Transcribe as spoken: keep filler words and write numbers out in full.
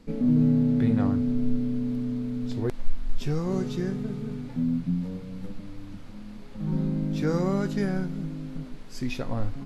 B nine. So we Georgia, Georgia, C sharp minor.